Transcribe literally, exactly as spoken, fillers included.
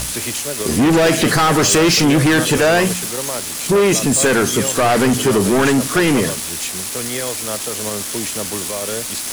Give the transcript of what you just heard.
If you like the conversation you hear today, please consider subscribing to the Warning Premium.